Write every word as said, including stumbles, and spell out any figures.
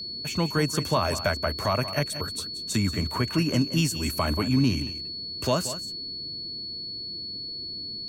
Professional-grade supplies backed by product experts, so you can quickly and easily find what you need. Plus,